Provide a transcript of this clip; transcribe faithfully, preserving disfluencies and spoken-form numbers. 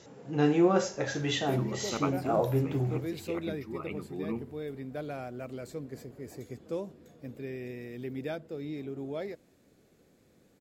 The newest exhibition is in, uh, been to. Ver sobre las distintas posibilidades que puede brindar la, la relación que se, que se gestó entre el Emirato y el Uruguay.